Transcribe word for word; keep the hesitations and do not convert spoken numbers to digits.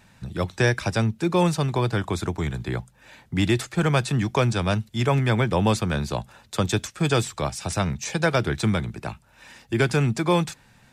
역대 가장 뜨거운 선거가 될 것으로 보이는데요. 미리 투표를 마친 유권자만 일억 명을 넘어서면서 전체 투표자 수가 사상 최다가 될 전망입니다. 이 같은 뜨거운 투...